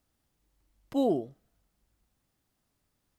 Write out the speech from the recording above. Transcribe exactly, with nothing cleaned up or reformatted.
不